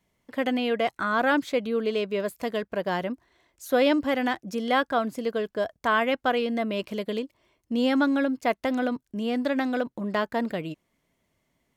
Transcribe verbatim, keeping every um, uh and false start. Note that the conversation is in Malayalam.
ഘടനയുടെ ആറാം ഷെഡ്യൂളിലെ വ്യവസ്ഥകൾ പ്രകാരം സ്വയംഭരണ ജില്ലാ കൗൺസിലുകൾക്ക് താഴെപ്പറയുന്ന മേഖലകളിൽ നിയമങ്ങളും ചട്ടങ്ങളും നിയന്ത്രണങ്ങളും ഉണ്ടാക്കാൻ കഴിയും.